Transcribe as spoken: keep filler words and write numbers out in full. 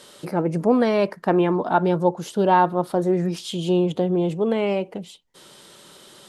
Brincava de boneca, que a minha, a minha avó costurava, fazia os vestidinhos das minhas bonecas.